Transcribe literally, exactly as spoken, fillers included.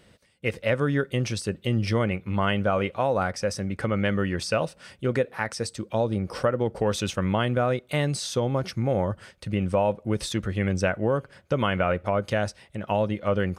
If ever you're interested in joining Mindvalley All Access and become a member yourself, you'll get access to all the incredible courses from Mindvalley and so much more to be involved with Superhumans at Work, the Mindvalley podcast, and all the other incredible